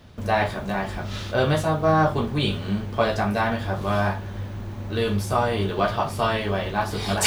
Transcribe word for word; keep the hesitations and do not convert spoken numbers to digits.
ได้ครับได้ครับเออไม่ทราบว่าคุณผู้หญิงพอจะจำได้ไหมครับว่าลืมสร้อยหรือว่าถอดสร้อยไว้ล่าสุดเมื่อไหร่